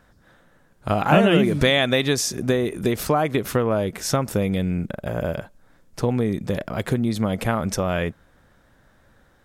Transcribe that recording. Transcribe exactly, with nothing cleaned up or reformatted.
Uh, I, I don't know, really get banned. They just they, they flagged it for like something and uh, told me that I couldn't use my account until I